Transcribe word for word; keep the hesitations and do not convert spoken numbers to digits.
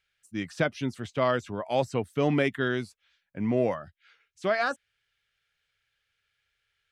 the exceptions for stars who are also filmmakers, and more. So I asked